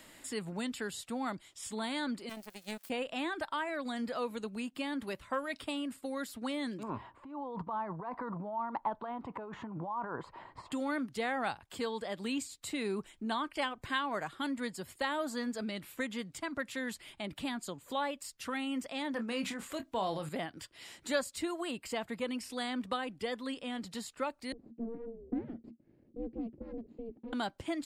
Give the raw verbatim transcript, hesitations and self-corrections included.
Massive winter storm slammed into the U K and Ireland over the weekend with hurricane-force winds, mm. fueled by record-warm Atlantic Ocean waters. Storm Dara killed at least two, knocked out power to hundreds of thousands amid frigid temperatures, and canceled flights, trains, and a major football event. Just two weeks after getting slammed by deadly and destructive... U K Climate Chief Emma Pinch